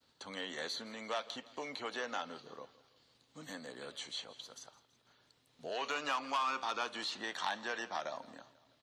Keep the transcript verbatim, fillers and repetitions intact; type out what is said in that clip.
통해 예수님과 기쁜 교제 나누도록 은혜 내려 주시옵소서. 모든 영광을 받아주시기 간절히 바라오며